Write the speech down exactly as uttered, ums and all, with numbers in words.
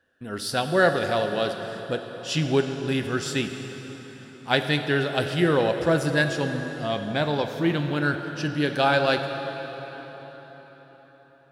or some, wherever the hell it was, but she wouldn't leave her seat. I think there's a hero, a Presidential uh, Medal of Freedom winner should be a guy like